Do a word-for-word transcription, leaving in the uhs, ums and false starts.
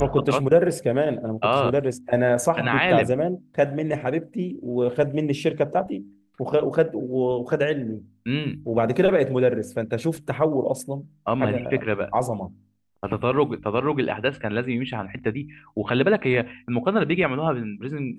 ما كنتش فترات. مدرس كمان، انا ما كنتش اه مدرس، انا انا صاحبي بتاع عالم. زمان خد مني حبيبتي وخد مني الشركه بتاعتي وخ- وخد وخد علمي، امم وبعد كده بقيت مدرس، فانت شوف التحول اصلا. اه ما دي حاجه الفكره بقى. عظمه. فتدرج تدرج الاحداث كان لازم يمشي على الحته دي. وخلي بالك، هي المقارنه اللي بيجي يعملوها بين بريزن